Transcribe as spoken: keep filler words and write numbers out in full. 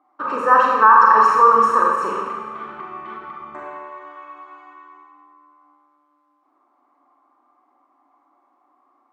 Ti zažívať aj v svojom srdci.